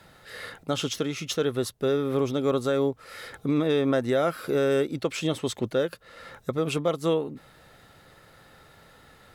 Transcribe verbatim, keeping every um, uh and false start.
Nasze czterdzieści cztery wyspy w różnego rodzaju mediach i to przyniosło skutek. Ja powiem, że bardzo